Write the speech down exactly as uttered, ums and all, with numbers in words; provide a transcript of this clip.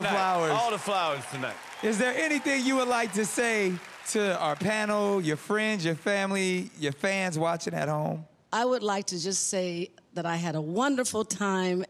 Flowers. All the flowers tonight. Is there anything you would like to say to our panel, your friends, your family, your fans watching at home? I would like to just say that I had a wonderful time